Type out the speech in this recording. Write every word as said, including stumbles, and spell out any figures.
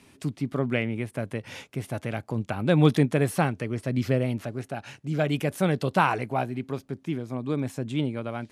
tutti i problemi che state, che state raccontando. È molto interessante questa differenza, questa divaricazione totale quasi di prospettive. Sono due messaggini che ho davanti